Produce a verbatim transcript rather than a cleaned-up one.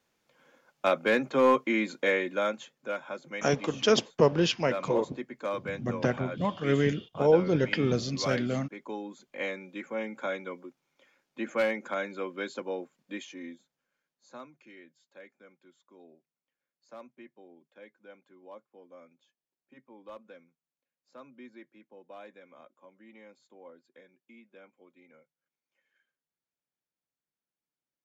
A bento is a lunch that has many I could just dishes. publish my The code, most typical but bento that would has not reveal fish, all the other little meat, lessons I rice, learned. pickles, and different kind of different kinds of vegetable dishes. Some kids take them to school. Some people take them to work for lunch. People love them. Some busy people buy them at convenience stores and eat them for dinner.